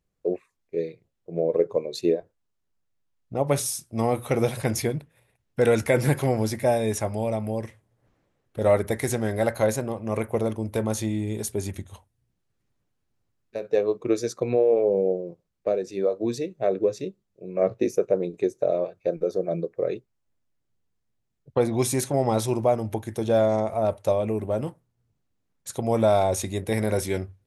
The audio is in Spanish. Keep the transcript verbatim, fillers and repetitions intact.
uf, que como reconocida. No, pues no me acuerdo la canción, pero él canta como música de desamor, amor. Pero ahorita que se me venga a la cabeza no, no recuerdo algún tema así específico. Santiago Cruz es como parecido a Guzzi, algo así, un artista también que está, que anda sonando por ahí. Pues Gusti es como más urbano, un poquito ya adaptado a lo urbano. Es como la siguiente generación.